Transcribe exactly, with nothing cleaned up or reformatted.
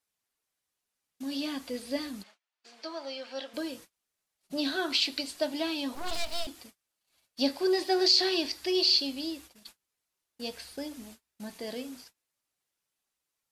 Моя ти земля, з долею верби, снігам, що підставляє голі віти, яку не залишає в тиші вітер, як символ материнський.